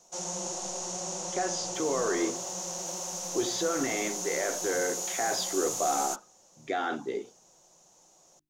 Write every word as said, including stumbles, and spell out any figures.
Kasturi was so named after Kasturba Gandhi.